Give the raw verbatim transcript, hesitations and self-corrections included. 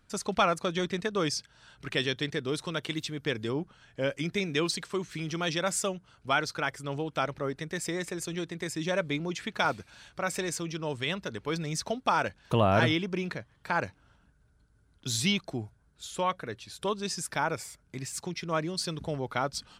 comparadas com a de oitenta e dois. Porque a de oitenta e dois, quando aquele time perdeu, uh, entendeu-se que foi o fim de uma geração. Vários craques não voltaram para oitenta e seis, e a seleção de oitenta e seis já era bem modificada. Para a seleção de noventa, depois nem se compara. Claro. Aí ele brinca. Cara, Zico, Sócrates, todos esses caras, eles continuariam sendo convocados